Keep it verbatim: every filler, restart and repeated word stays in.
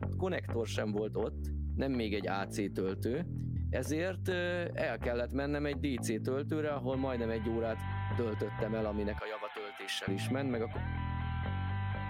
konnektor sem volt ott, nem még egy á cé töltő, ezért el kellett mennem egy dé cé töltőre, ahol majdnem egy órát töltöttem el, aminek a java töltéssel is ment, meg a